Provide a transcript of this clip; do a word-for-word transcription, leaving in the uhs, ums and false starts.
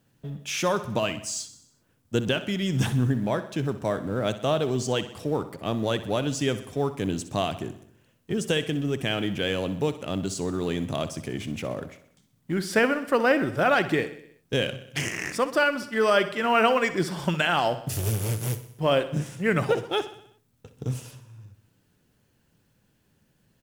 Shark bites. The deputy then remarked to her partner, I thought it was like cork. I'm like, why does he have cork in his pocket? He was taken to the county jail and booked on disorderly intoxication charge. You was saving him for later. That I get. Yeah. Sometimes you're like, you know, I don't want to eat these all now. But, you know.